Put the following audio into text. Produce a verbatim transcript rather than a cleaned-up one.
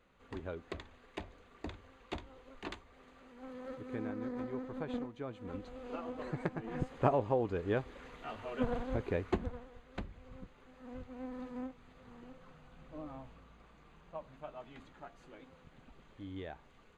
we hope. Okay, now in your professional judgment, that'll hold it, that'll hold it, yeah? That'll hold it. Okay. Wow. Apart from the fact that I've used a cracked slate. Yeah.